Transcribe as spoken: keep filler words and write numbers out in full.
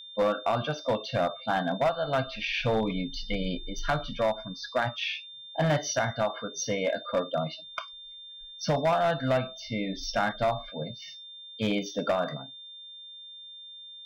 but I'll just go to our plan. And what I'd like to show you today is how to draw from scratch. And let's start off with, say, a curved item. So what I'd like to start off with is the guideline.